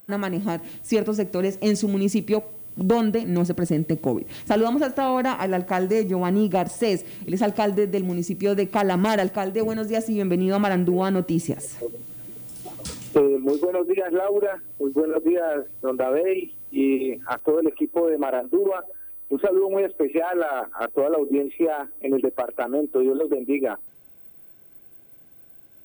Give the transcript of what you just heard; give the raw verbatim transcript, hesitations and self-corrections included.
a manejar ciertos sectores en su municipio donde no se presente COVID. Saludamos hasta ahora al alcalde Giovanni Garcés, él es alcalde del municipio de Calamar. Alcalde, buenos días y bienvenido a Marandúa Noticias. Eh, muy buenos días, Laura, muy buenos días, don David, y a todo el equipo de Marandúa. Un saludo muy especial a, a toda la audiencia en el departamento. Dios los bendiga.